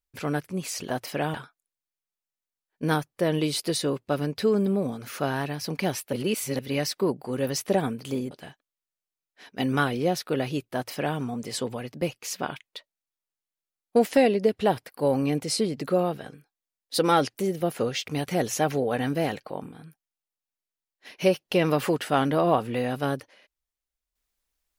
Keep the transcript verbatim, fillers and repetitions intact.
från att gnisslat fra. Natten lystes upp av en tunn månskära som kastade lissevriga skuggor över strandlidet. Men Maja skulle ha hittat fram om det så varit becksvart. Hon följde plattgången till Sydgaven, som alltid var först med att hälsa våren välkommen. Häcken var fortfarande avlövad,